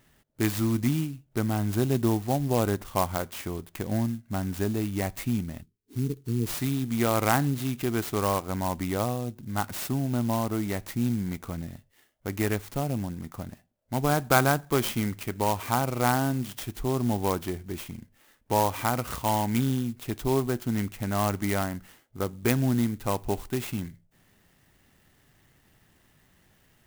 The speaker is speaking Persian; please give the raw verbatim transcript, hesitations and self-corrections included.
به زودی به منزل دوم وارد خواهد شد که اون منزل یتیمه. هر آسیب یا رنجی که به سراغ ما بیاد معصوم ما رو یتیم میکنه و گرفتارمون میکنه. ما باید بلد باشیم که با هر رنج چطور مواجه بشیم، با هر خامی چطور بتونیم کنار بیایم و بمونیم تا پخته شیم.